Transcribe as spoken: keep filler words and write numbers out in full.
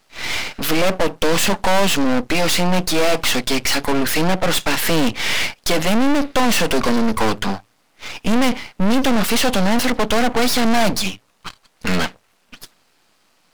Βλέπω τόσο κόσμο ο οποίος είναι εκεί έξω και εξακολουθεί να προσπαθεί και δεν είναι τόσο το οικονομικό του. Είναι μην τον αφήσω τον άνθρωπο τώρα που έχει ανάγκη. Ναι.